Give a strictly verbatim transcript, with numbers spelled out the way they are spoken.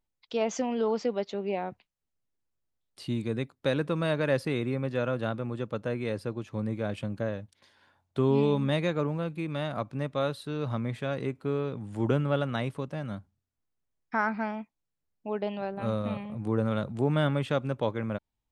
कैसे उन लोगों से बचोगे आप? ठीक है, देख पहले तो मैं अगर ऐसे एरिया में जा रहा हूँ जहाँ पे मुझे पता है कि ऐसा कुछ होने की आशंका है, तो हम्म। मैं क्या करूँगा कि मैं अपने पास हमेशा एक वुडन वाला नाइफ होता है ना, हाँ हाँ, वुडन वाला। हम्म। वुडन वाला वो मैं हमेशा अपने पॉकेट में रख